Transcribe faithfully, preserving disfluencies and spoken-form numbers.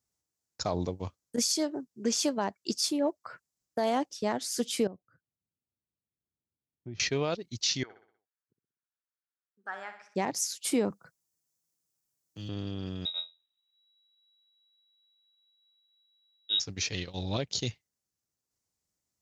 Kaldı bu. Dışı, dışı var, içi yok. Dayak yer, suçu yok. Dışı var, içi yok. Dayak yer, suçu yok. Hmm. Nasıl bir şey ola ki?